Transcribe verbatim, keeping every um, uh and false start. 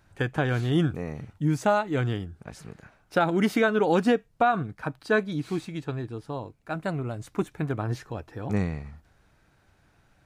대타 연예인, 네. 유사 연예인. 맞습니다. 자, 우리 시간으로 어젯밤 갑자기 이 소식이 전해져서 깜짝 놀란 스포츠 팬들 많으실 것 같아요. 네.